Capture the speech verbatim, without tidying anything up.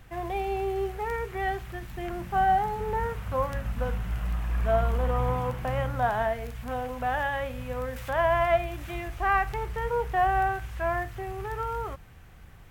An eager dress to sing fine chorus, but the little band lies hung by your side. You talk it and talk, or too little.